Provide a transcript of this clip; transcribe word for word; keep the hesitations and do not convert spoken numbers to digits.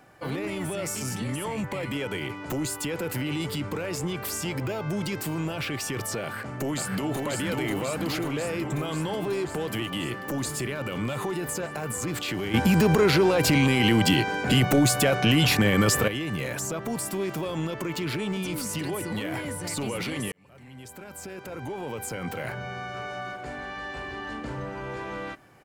Поздравляем вас с Днем Победы! Пусть этот великий праздник всегда будет в наших сердцах. Пусть Дух пусть Победы дух, воодушевляет дух, на новые подвиги. Пусть рядом находятся отзывчивые и доброжелательные люди. И пусть отличное настроение сопутствует вам на протяжении всего дня. С уважением, администрация торгового центра.